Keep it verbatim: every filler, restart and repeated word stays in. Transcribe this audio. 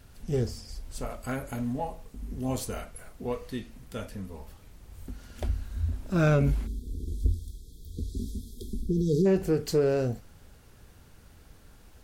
Yes. So, and, and what was that? What did that involve? Um, when I heard that uh,